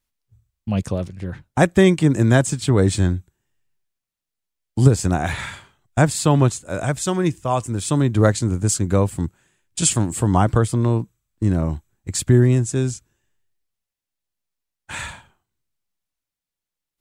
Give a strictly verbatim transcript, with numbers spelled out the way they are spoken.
Mike Clevenger. I think in, in that situation, listen, I, I have so much, I have so many thoughts, and there's so many directions that this can go from, just from, from my personal, you know, experiences.